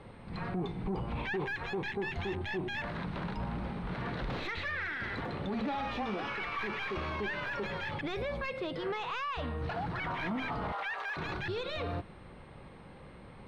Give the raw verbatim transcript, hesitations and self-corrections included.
We got you. This is for taking my eggs. Huh? You didn't.